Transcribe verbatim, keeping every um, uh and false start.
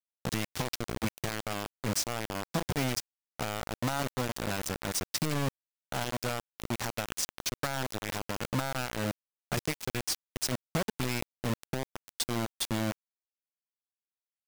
the culture that we have inside our companies, uh, as management and as a, as a team, and uh, we have that at brand and we have that at Mana, and I think that it's, it's incredibly important to, to